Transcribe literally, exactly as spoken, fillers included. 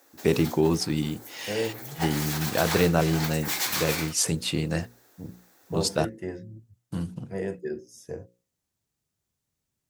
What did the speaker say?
perigoso e, É, e adrenalina deve sentir, né? com Nos dá. certeza. Uhum. Meu Deus do céu.